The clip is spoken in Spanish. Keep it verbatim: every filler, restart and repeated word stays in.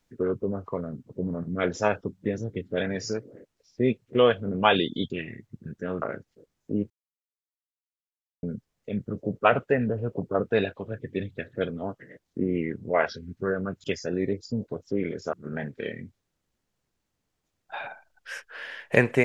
y tú lo tomas con la- como normal, ¿sabes? Tú piensas que estar en ese ciclo es normal y, y que que te otra vez. Y en preocuparte en vez de ocuparte de las cosas que tienes que hacer, ¿no? Y, bueno, eso es un problema que salir es imposible, ¿sabes? Realmente.